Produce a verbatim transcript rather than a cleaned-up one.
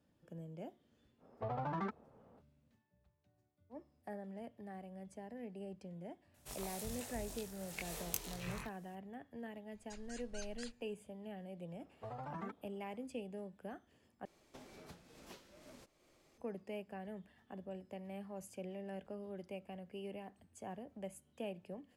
വെക്കുന്നുണ്ട്. നമ്മൾ നാരങ്ങാച്ചാറ് റെഡി ആയിട്ടുണ്ട്. എല്ലാവരും ഒന്ന് ട്രൈ ചെയ്ത് നോക്കാം കേട്ടോ. നമ്മൾ സാധാരണ നാരങ്ങാച്ചാറിനൊരു വേറൊരു ടേസ്റ്റ് തന്നെയാണ് ഇതിന്. എല്ലാവരും ചെയ്ത് നോക്കുക. കൊടുത്തേക്കാനും അതുപോലെ തന്നെ ഹോസ്റ്റലിലുള്ളവർക്കൊക്കെ കൊടുത്തേക്കാനൊക്കെ ഈ ഒരു അച്ചാർ ബെസ്റ്റ് ആയിരിക്കും.